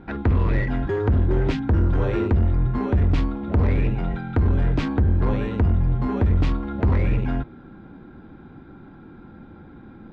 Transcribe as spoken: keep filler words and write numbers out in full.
I do it. Wait, wait, wait, wait, wait, wait, wait.